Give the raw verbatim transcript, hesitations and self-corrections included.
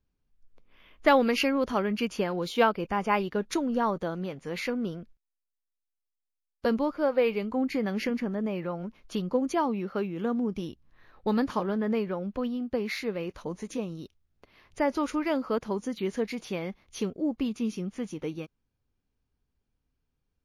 在我们深入讨论之前，我需要给大家一个重要的免责声明。本播客为人工智能生成的内容仅供教育和娱乐目的，我们讨论的内容不应被视为投资建议。在做出任何投资决策之前，请务必进行自己的研究。